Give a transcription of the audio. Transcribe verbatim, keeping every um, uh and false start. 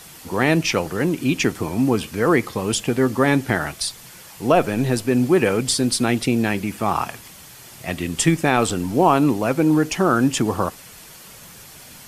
grandchildren, each of whom was very close to their grandparents. Levin has been widowed since nineteen ninety-five. And in two thousand one, Levin returned to her